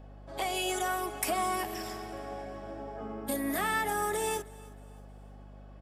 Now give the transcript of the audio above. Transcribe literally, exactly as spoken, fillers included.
And you don't care, and I don't even